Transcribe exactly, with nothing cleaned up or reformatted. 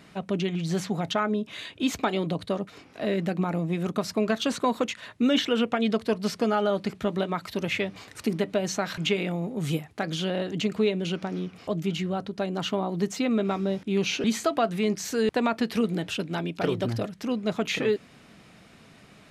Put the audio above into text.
podzielić ze słuchaczami i z panią doktor Dagmarą Wiewiórkowską-Garczewską, choć myślę, że pani doktor doskonale o tych problemach, które się w tych D P S-ach dzieją, wie. Także dziękujemy, że pani odwiedziła tutaj naszą audycję. My mamy już listopad, więc tematy trudne przed nami, pani trudne. doktor. Trudne, choć... Trudne.